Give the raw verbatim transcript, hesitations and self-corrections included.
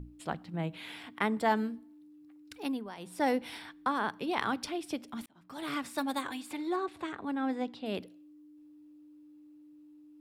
it's like to me. And um, anyway, so uh, yeah, I tasted, I thought, I've got to have some of that. I used to love that when I was a kid.